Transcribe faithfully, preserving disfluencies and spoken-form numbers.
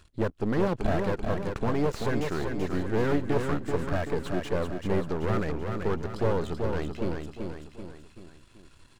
Yet the mail packet of the twentieth century will be very different from packets which have made the running toward the close of the nineteenth.